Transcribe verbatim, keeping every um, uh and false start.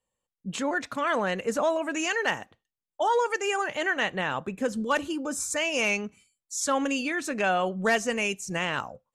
George Carlin is all over the internet, all over the internet now, because what he was saying so many years ago resonates now.